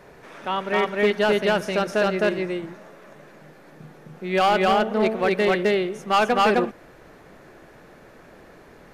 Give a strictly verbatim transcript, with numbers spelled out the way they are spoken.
comrade Teja Singh ਸੱਤਰ ਜੀ ਦੀ ਯਾਦ ਨੂੰ ਇੱਕ ਵੱਡੇ ਸਮਾਗਮ